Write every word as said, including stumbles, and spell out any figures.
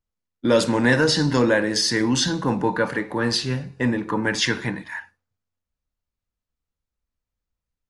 Las monedas en dólares se usan con poca frecuencia en el comercio general.